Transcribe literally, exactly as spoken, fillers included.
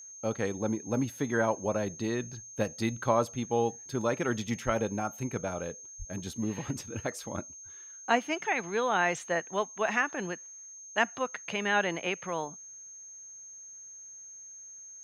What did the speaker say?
okay, let me let me figure out what I did that did cause people to like it? Or did you try to not think about it and just move on to the next one? I think I realized that, well, what happened with that book came out in April